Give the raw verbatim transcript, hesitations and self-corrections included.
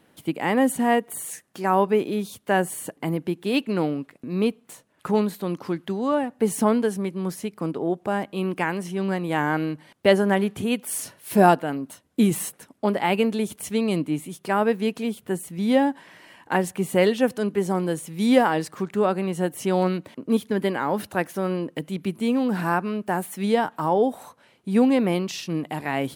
Einerseits glaube ich, dass eine Begegnung mit Kunst und Kultur, besonders mit Musik und Oper, in ganz jungen Jahren personalitätsfördernd ist und eigentlich zwingend ist. Ich glaube wirklich, dass wir als Gesellschaft und besonders wir als Kulturorganisation nicht nur den Auftrag, sondern die Bedingung haben, dass wir auch junge Menschen erreichen.